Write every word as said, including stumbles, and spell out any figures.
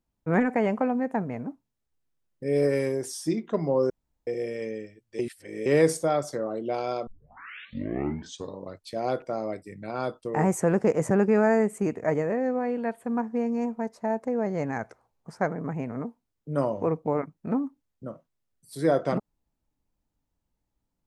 Bueno, que allá en Colombia también, ¿no? Eh, sí, como de, de fiesta, se baila salsa, bachata, Ah, vallenato. eso es lo que, eso es lo que iba a decir. Allá debe bailarse más bien es bachata y vallenato. O sea, me imagino, ¿no? No, Por, por, ¿no? no. O sea, también